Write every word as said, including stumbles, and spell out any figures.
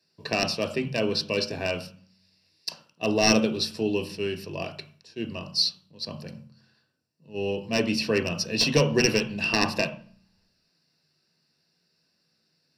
cast. I think they were supposed to have a larder that was full of food for like two months or something, or maybe three months. And she got rid of it in half that